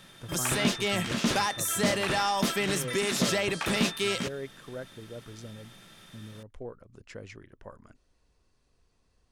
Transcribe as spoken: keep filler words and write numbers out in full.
Sinking, about to set it off in this bitch, Jada Pinkett. Very correctly represented in the report of the Treasury Department.